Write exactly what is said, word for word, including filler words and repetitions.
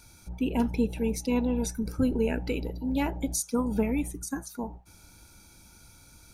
The M P three standard is completely outdated, and yet it's still very successful.